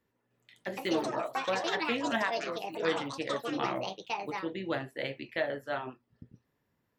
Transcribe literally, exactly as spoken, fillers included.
I just didn't want to go. But I think I'm going to have to go to urgent care tomorrow, which will be Wednesday, because um,